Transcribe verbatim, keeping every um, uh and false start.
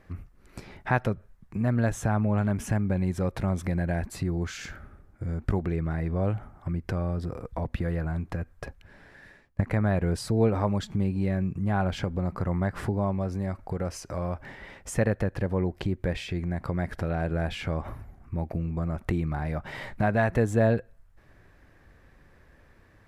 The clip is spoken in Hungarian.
Hát a, nem leszámol, hanem szembenéz a transzgenerációs ö, problémáival, amit az apja jelentett. Nekem erről szól, ha most még ilyen nyálasabban akarom megfogalmazni, akkor az a szeretetre való képességnek a megtalálása magunkban a témája. Na de hát ezzel